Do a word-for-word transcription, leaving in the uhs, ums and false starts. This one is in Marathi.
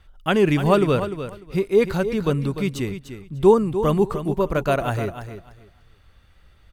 आणि रिव्हॉल्वर हे एक हाती बंदुकीचे दोन प्रमुख उपप्रकार आहेत.